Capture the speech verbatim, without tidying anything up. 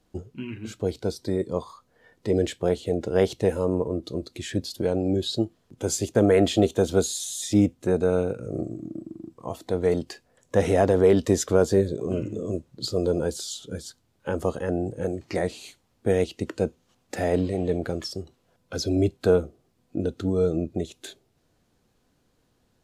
Mhm. Sprich, dass die auch dementsprechend Rechte haben und, und geschützt werden müssen. Dass sich der Mensch nicht als was sieht, der da ähm, auf der Welt, der Herr der Welt ist quasi, und, und, sondern als, als einfach ein, ein gleichberechtigter Teil in dem Ganzen. Also mit der Natur und nicht